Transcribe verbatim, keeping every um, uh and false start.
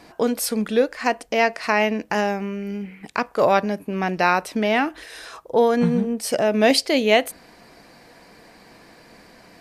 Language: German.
Und zum Glück hat er kein ähm, Abgeordnetenmandat mehr und mhm. äh, möchte jetzt